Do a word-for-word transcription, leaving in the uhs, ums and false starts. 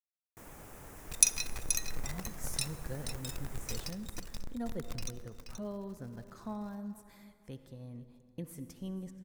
So good at making decisions. You know, they can weigh the pros and the cons. They can instantaneously